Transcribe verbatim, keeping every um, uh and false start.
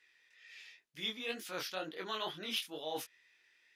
Vivien verstand immer noch nicht, worauf